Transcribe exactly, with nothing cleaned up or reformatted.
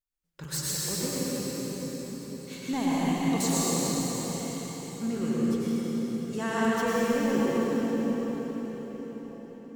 Prosím, odejdi. Ne, poslouchej. Miluji tě. Já tě miluji.